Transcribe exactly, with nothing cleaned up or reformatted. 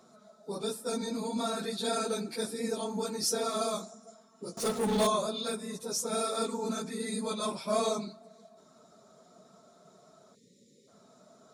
وبث منهما رجالا كثيرا ونساء، واتقوا الله الذي تساءلون به والأرحام